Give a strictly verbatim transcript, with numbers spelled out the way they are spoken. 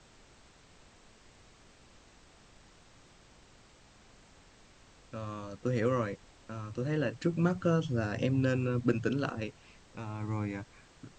Ờ, tôi hiểu rồi. Ờ, tôi thấy là trước mắt á, là em nên ờ, bình tĩnh lại. Ờ, rồi ờ,